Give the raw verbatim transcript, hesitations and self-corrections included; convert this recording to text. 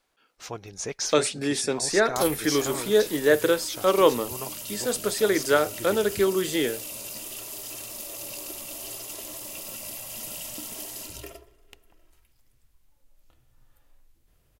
És llicenciat en Filosofia i Lletres a Roma i s'especialitzà en arqueologia.